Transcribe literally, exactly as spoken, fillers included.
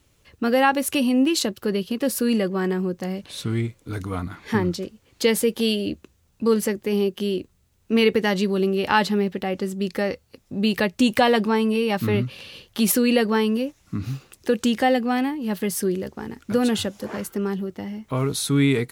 मगर आप इसके हिंदी शब्द को देखें तो सुई लगवाना होता है। सुई लगवाना, हाँ जी। जैसे कि बोल सकते हैं कि मेरे पिताजी बोलेंगे आज हम हेपेटाइटिस बी का बी का टीका लगवाएंगे या फिर कि सुई लगवाएंगे। तो टीका लगवाना या फिर सुई लगवाना, अच्छा। दोनों शब्दों का इस्तेमाल होता है। और सुई एक